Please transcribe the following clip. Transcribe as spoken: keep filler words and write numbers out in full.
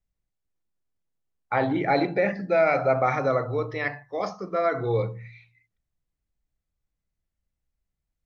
Ali, ali perto da, da Barra da Lagoa tem a Costa da Lagoa.